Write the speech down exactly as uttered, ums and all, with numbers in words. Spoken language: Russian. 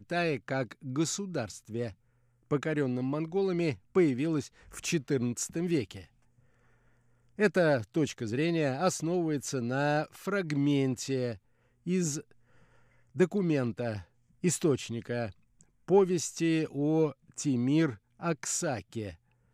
Китае как государстве, покоренном монголами, появилась в четырнадцатом веке. Эта точка зрения основывается на фрагменте из документа, источника, повести о Тимир Аксаке,